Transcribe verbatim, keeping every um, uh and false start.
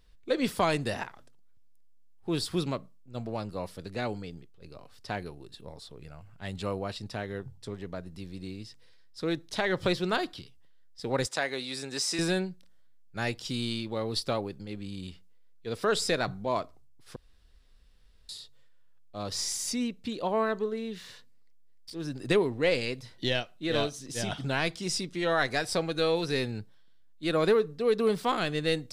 Let me find out. Who's who's my number one golfer? The guy who made me play golf. Tiger Woods also, you know. I enjoy watching Tiger. Told you about the D V Ds. So Tiger plays with Nike. So what is Tiger using this season? Nike, well, we'll start with maybe, you know, the first set I bought from uh, C P R, I believe. It was, they were red. Yeah. You know, yeah, C yeah. Nike, C P R. I got some of those, and, you know, they were, they were doing fine. And then